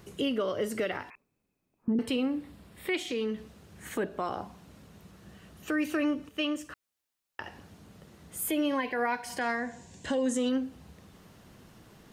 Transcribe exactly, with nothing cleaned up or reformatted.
Eagle is good at hunting, fishing, football. Three th things singing like a rock star, posing,